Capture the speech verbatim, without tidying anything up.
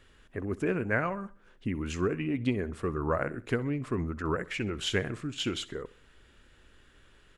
and within an hour he was ready again for the rider coming from the direction of San Francisco.